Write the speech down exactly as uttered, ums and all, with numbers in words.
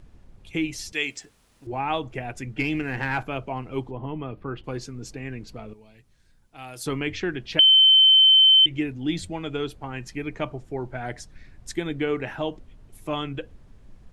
K-State Wildcats, a game and a half up on Oklahoma, first place in the standings, by the way. Uh, so make sure to check. You get at least one of those pints, get a couple four packs. It's going to go to help fund